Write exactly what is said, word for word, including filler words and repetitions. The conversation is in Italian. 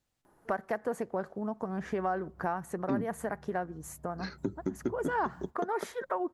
parchetto se qualcuno conosceva Luca, sembrava di essere a Chi l'ha visto, no? "Ma scusa, conosci Luca?"